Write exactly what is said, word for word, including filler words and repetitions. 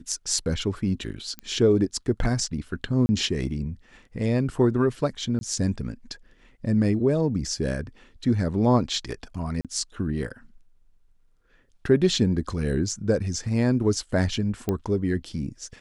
Its special features showed its capacity for tone shading and for the reflection of sentiment, and may well be said to have launched it on its career. Tradition declares that his hand was fashioned for clavier keys,